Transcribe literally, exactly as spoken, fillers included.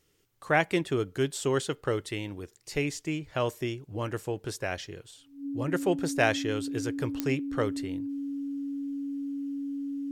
Crack into a good source of protein with tasty, healthy, Wonderful Pistachios. Wonderful Pistachios is a complete protein.